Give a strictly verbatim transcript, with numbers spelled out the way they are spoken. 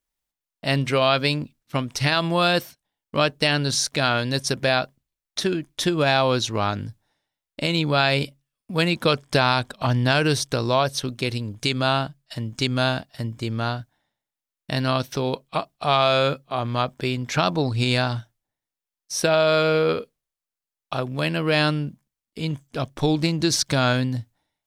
and driving from Tamworth right down to Scone. That's about two two hours run. Anyway, when it got dark, I noticed the lights were getting dimmer and dimmer and dimmer, and I thought, uh-oh, I might be in trouble here. So I went around, in, I pulled into Scone,